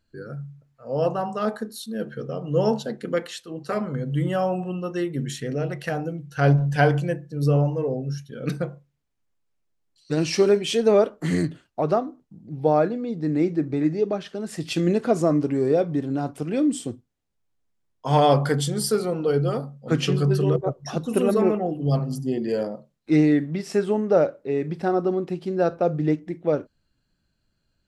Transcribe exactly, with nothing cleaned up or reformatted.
Ya. O adam daha kötüsünü yapıyordu abi. Ne olacak ki? Bak işte utanmıyor. Dünya umurunda değil gibi şeylerle kendimi tel- telkin ettiğim zamanlar olmuştu yani. Yani şöyle bir şey de var. Adam vali miydi neydi? Belediye başkanı seçimini kazandırıyor ya birini, hatırlıyor musun? Aa, kaçıncı sezondaydı o? Onu çok Kaçıncı sezonda hatırlamıyorum. Çok uzun zaman hatırlamıyorum. oldu ben izleyeli ya. Ee, bir sezonda e, bir tane adamın tekinde hatta bileklik var.